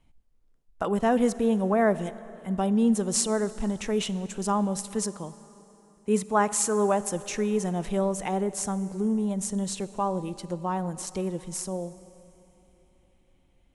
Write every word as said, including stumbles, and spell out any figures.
But without his being aware of it, and by means of a sort of penetration which was almost physical, these black silhouettes of trees and of hills added some gloomy and sinister quality to the violent state of his soul.